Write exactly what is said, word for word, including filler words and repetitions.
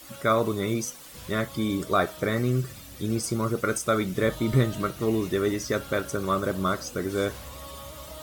alebo neísť nejaký light training. Iný si môže predstaviť drepy, bench, mŕtvolu z deväťdesiat percent one rep max, takže